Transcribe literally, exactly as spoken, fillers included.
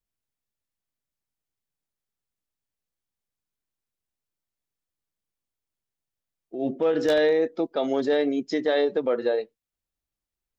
ऊपर जाए तो कम हो जाए, नीचे जाए तो बढ़ जाए।